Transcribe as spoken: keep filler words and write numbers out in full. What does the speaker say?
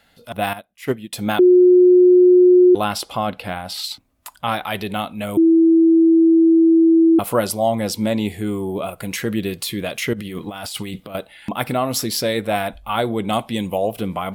that tribute to Matt last podcast. I, I did not know for as long as many who uh, contributed to that tribute last week, but I can honestly say that I would not be involved in Bible